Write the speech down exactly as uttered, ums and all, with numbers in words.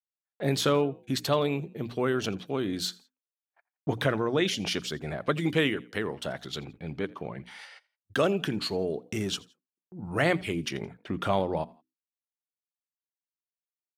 And so he's telling employers and employees what kind of relationships they can have. But you can pay your payroll taxes in, in Bitcoin. Gun control is rampaging through Colorado.